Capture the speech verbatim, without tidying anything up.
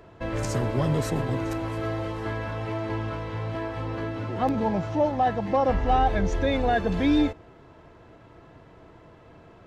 It's a wonderful, wonderful. I'm gonna float like a butterfly and sting like a bee.